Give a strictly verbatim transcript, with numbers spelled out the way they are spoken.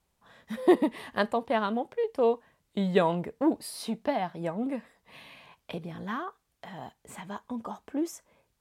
un tempérament plutôt yang ou super yang, eh bien là, euh, ça va encore plus